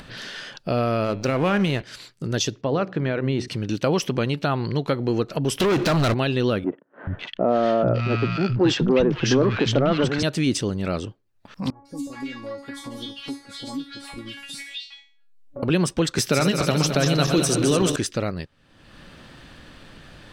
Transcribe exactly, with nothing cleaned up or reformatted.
дровами, значит, палатками армейскими, для того, чтобы они там, ну, как бы вот обустроить там нормальный лагерь. Значит, ну, Польша говорит, что белорусская сторона даже не ответила ни разу. Проблема с польской стороны, потому что они находятся с белорусской стороны.